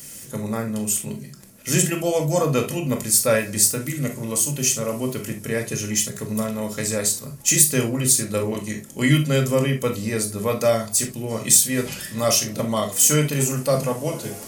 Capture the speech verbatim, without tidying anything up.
коммунальные услуги. Жизнь любого города трудно представить без стабильно круглосуточной работы предприятия жилищно-коммунального хозяйства. Чистые улицы и дороги, уютные дворы, подъезды, вода, тепло и свет в наших домах – все это результат работы